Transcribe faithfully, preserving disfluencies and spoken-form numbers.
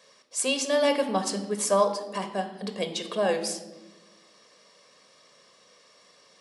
Season a leg of mutton with salt, pepper and a pinch of cloves.